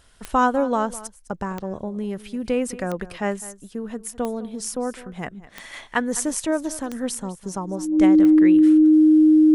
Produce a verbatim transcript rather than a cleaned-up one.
Your father lost a battle only a few days ago because you had stolen his sword from him, and the sister of the sun herself is almost dead of grief.